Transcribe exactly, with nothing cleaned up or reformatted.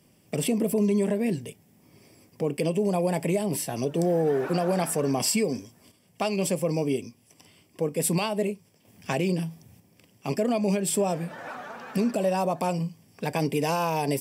pero siempre fue un niño rebelde, porque no tuvo una buena crianza, no tuvo una buena formación. Pan no se formó bien, porque su madre, Harina, aunque era una mujer suave, nunca le daba pan la cantidad